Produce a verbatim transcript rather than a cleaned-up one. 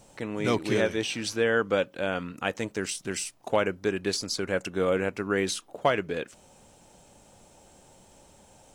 and we, no we have issues there, but um, I think there's there's quite a bit of distance that would have to go. I'd have to raise quite a bit.